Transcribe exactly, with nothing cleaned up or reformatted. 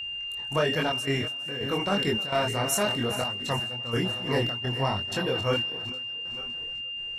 Vậy cần làm gì để công tác kiểm tra, giám sát kỷ luật Đảng trong thời gian tới ngày càng hiệu quả, chất lượng hơn?